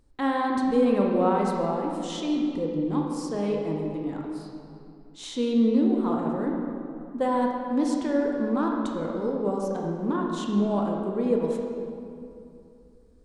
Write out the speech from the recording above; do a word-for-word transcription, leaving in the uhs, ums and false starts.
And being a wise wife, she did not say anything else. She knew, however, that Mister Mud Turtle was a much more agreeable